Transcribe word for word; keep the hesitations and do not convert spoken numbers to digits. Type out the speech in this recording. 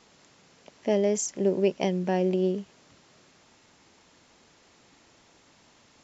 Felice Ludwig and Bailee